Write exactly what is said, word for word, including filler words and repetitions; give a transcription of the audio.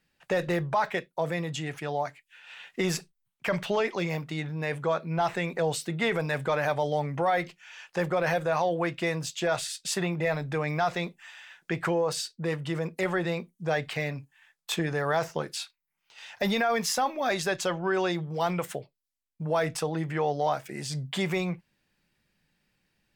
That their bucket of energy, if you like, is completely emptied and they've got nothing else to give, and they've got to have a long break. They've got to have their whole weekends just sitting down and doing nothing because they've given everything they can to their athletes. And, you know, in some ways, that's a really wonderful way to live your life, is giving